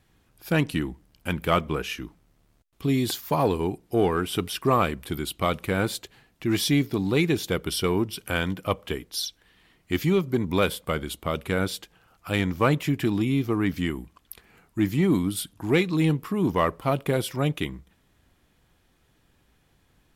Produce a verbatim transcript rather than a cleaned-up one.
Thank you, and God bless you. Please follow or subscribe to this podcast to receive the latest episodes and updates. If you have been blessed by this podcast, I invite you to leave a review. Reviews greatly improve our podcast ranking.